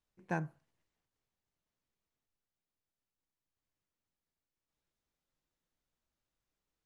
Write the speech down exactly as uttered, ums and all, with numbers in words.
Gerçekten.